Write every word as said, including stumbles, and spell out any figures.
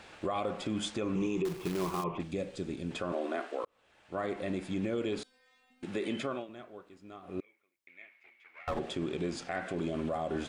router two still needed to know how to get to the internal network, right? And if you notice, the internal network is not locally connected to router two. It is actually on routers